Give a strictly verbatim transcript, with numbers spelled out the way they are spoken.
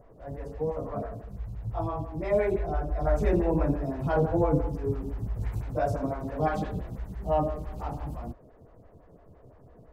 I guess four of us. Um, Mary, uh, a Tin woman, and had a boy to do the best of my recollection. Um, I'm fine.